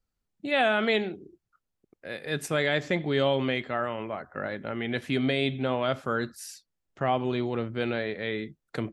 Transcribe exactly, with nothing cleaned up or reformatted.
Yeah, I mean, it's like, I think we all make our own luck, right? I mean, if you made no efforts, probably would have been a, a com